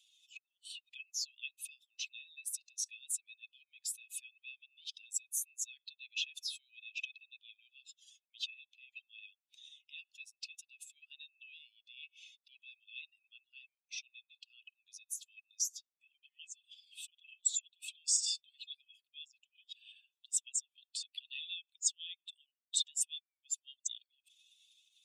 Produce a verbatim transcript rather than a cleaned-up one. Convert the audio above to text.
Ganz so einfach und schnell lässt sich das Gas im Energiemix der Fernwärme nicht ersetzen, sagte der Geschäftsführer der Stadtenergie Lörrach, Michael Pegermeier. Er präsentierte dafür eine neue Idee, die beim Rhein in Mannheim schon in die Tat umgesetzt worden ist. Die Wiese führt aus, die fließt durch Lörrach quasi durch. Das Wasser wird in Kanäle abgezweigt und deswegen müssen wir auch sagen,